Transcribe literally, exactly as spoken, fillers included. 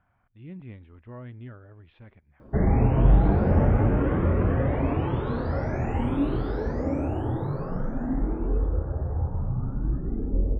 The Indians were drawing nearer every second now.